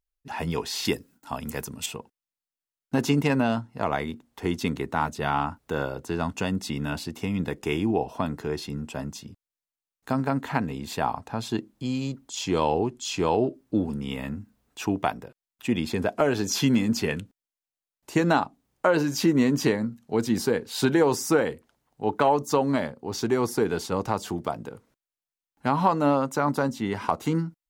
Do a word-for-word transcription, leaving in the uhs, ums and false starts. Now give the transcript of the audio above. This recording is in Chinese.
很有限，好，应该这么说。那今天呢，要来推荐给大家的这张专辑呢，是天韵的《给我换颗心》专辑。刚刚看了一下，它是一九九五年出版的，距离现在二十七年前。天哪，二十七年前我几岁？十六岁，我高中耶，我十六岁的时候它出版的。然后呢，这张专辑好听，